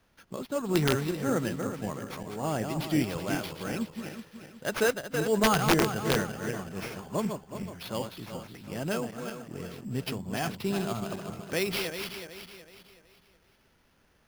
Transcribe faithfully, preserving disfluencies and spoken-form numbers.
Most notably her theremin performance live in studio last spring. That said, you will not hear the theremin on this album. She herself is on piano, with Mitchell Mafteen on bass,